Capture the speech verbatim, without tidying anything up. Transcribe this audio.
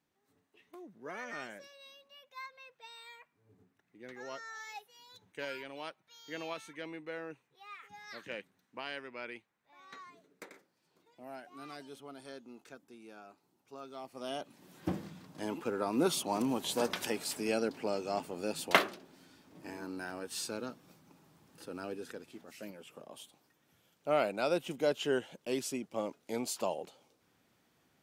All right. You gonna go watch? Okay, you gonna watch? You gonna watch the gummy bear? Yeah. Okay. Bye, everybody. Bye. All right, and then I just went ahead and cut the uh, plug off of that and put it on this one, which that takes the other plug off of this one, and now it's set up. So now we just got to keep our fingers crossed. All right, now that you've got your A C pump installed,